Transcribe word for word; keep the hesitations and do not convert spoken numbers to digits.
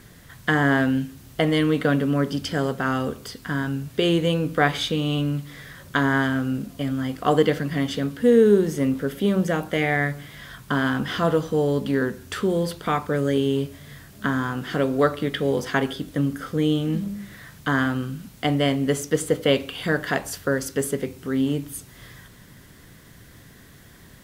Um, and then we go into more detail about um, bathing, brushing, um, and like all the different kind of shampoos and perfumes out there, um, how to hold your tools properly, um, how to work your tools, how to keep them clean, mm-hmm. um, and then the specific haircuts for specific breeds.